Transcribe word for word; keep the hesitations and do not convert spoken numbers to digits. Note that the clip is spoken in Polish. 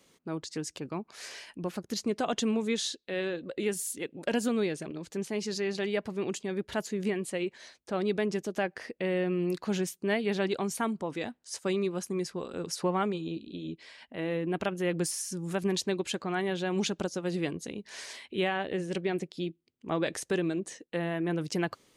nauczycielskiego, bo faktycznie to, o czym mówisz, jest, rezonuje ze mną, w tym sensie, że jeżeli ja powiem uczniowi pracuj więcej, to nie będzie to tak um, korzystne, jeżeli on sam powie swoimi własnymi sło- słowami i, i y, naprawdę jakby z wewnętrznego przekonania, że muszę pracować więcej. Ja zrobiłam taki mały eksperyment, e, mianowicie na